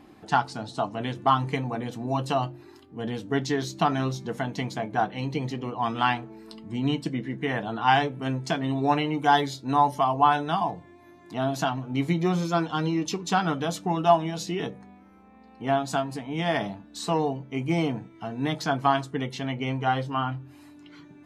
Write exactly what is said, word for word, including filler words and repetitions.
tax and stuff, whether it's banking, whether it's water, whether it's bridges, tunnels, different things like that, anything to do online, we need to be prepared. And I've been telling, warning you guys now for a while now. You understand? The videos is on, on the YouTube channel. Just scroll down, you'll see it. You understand what I'm saying? Yeah. So, again, uh, next advanced prediction again, guys, man.